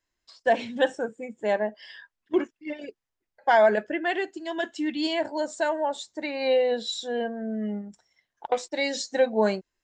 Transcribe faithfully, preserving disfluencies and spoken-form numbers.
Gostei, para ser sincera, porque, pá, olha, primeiro eu tinha uma teoria em relação aos três, hum, aos três dragões.